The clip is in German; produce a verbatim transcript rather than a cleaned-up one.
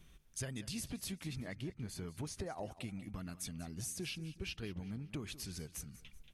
Seine diesbezüglichen Ergebnisse wusste er auch gegenüber nationalistischen Bestrebungen durchzusetzen.